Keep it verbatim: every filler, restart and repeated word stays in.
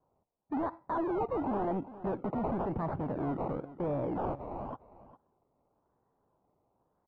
Yeah, on the other hand, the, the question is impossible to answer is,